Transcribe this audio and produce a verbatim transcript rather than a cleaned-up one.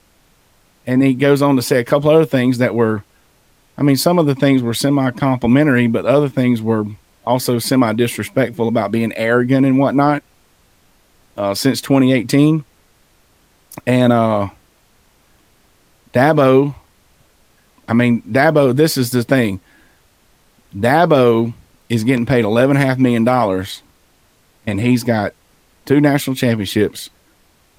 And he goes on to say a couple other things that were, I mean, some of the things were semi-complimentary, but other things were also semi-disrespectful about being arrogant and whatnot uh, since twenty eighteen. And uh, Dabo, I mean, Dabo, this is the thing. Dabo is getting paid eleven point five million dollars, and he's got two national championships,